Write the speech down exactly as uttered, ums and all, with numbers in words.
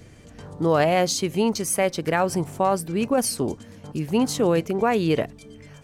No oeste, vinte e sete graus em Foz do Iguaçu e vinte e oito em Guaíra.